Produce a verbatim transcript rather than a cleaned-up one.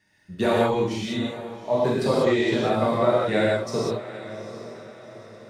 Białorusi, o tym, co dzieje się na frontach, jak co